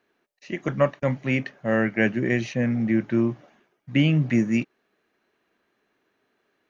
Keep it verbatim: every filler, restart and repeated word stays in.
She could not complete her graduation due to being busy.